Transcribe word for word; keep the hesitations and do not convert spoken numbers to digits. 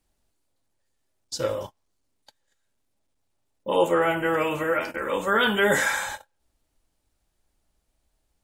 So over, under, over, under, over, under.